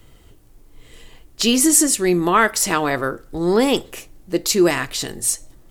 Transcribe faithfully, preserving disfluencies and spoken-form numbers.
Jesus' remarks, however, link the two actions.